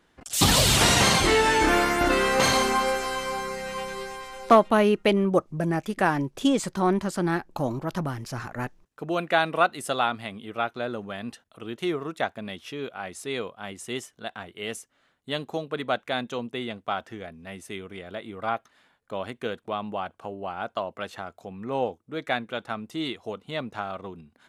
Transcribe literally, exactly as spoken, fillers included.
ต่อไปเป็นบทบรรณาธิการที่สะท้อนทัศนะของรัฐบาลสหรัฐขบวนการรัฐอิสลามแห่งอิรักและเลวันต์หรือที่รู้จักกันในชื่อ ไอซิล ไอซิส และ ไอ เอส ยังคงปฏิบัติการโจมตีอย่างป่าเถื่อนในซีเรียและอิรักก่อให้เกิดความหวาดผวาต่อประชาคมโลกด้วยการกระทำที่โหดเหี้ยมทารุณ